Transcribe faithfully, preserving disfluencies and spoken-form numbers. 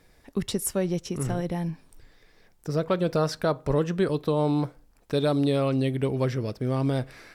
učit svoje děti mm. celý den. Ta základní otázka, proč by o tom teda měl někdo uvažovat? My máme